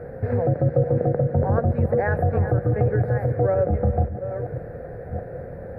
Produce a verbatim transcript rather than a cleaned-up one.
Auntie's asking for fingers to scrub.